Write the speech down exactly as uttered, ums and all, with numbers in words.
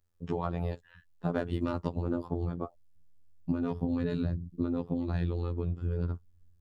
จัวอะไรเงี้ยถ้าแบบหิมะตกมันก็คงแบบว่ามันก็คงไม่ได้แหละมันก็คงไหลลงมาบนพื้นนะครับ